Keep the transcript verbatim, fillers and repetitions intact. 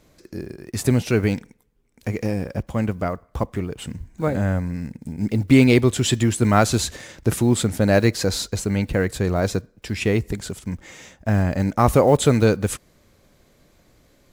uh, is demonstrating a, a point about populism, right? Um, in being able to seduce the masses, the fools and fanatics, as as the main character Eliza Touché thinks of them, uh, and Arthur Orton, the the